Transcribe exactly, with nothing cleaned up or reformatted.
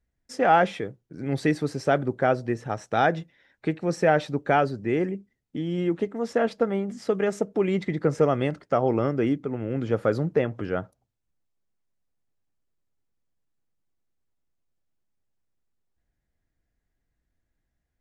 você acha? Não sei se você sabe do caso desse Hastad. O que que você acha do caso dele? E o que que você acha também sobre essa política de cancelamento que está rolando aí pelo mundo já faz um tempo já?